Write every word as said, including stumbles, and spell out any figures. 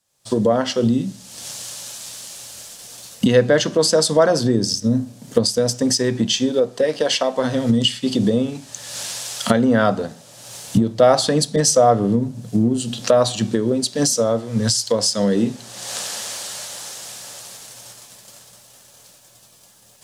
por baixo ali. E repete o processo várias vezes, né? O processo tem que ser repetido até que a chapa realmente fique bem alinhada. E o taço é indispensável, viu? O uso do taço de I P U é indispensável nessa situação aí.